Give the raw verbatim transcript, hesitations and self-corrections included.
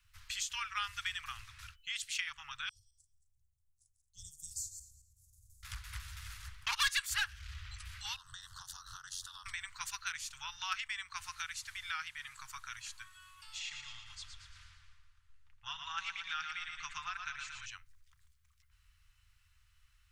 Pistol roundu benim roundumdur. Hiçbir şey yapamadı. Babacım sen! Oğlum benim kafa karıştı lan. Benim kafa karıştı. Vallahi benim kafa karıştı. Billahi benim kafa karıştı. Şimdi olmaz. Vallahi billahi benim kafalar karıştı hocam.